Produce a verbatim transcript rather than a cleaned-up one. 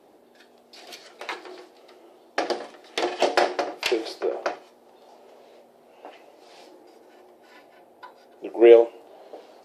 fix the, the grill.